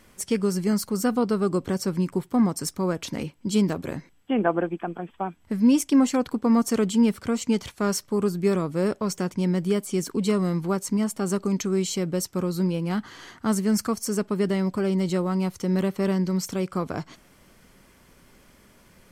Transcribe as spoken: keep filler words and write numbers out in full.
Związku Zawodowego Pracowników Pomocy Społecznej. Dzień dobry. Dzień dobry, witam Państwa. W Miejskim Ośrodku Pomocy Rodzinie w Krośnie trwa spór zbiorowy. Ostatnie mediacje z udziałem władz miasta zakończyły się bez porozumienia, a związkowcy zapowiadają kolejne działania, w tym referendum strajkowe.